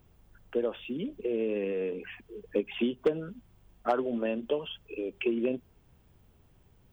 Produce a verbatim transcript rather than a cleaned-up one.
pero sí eh, existen argumentos eh, que identifican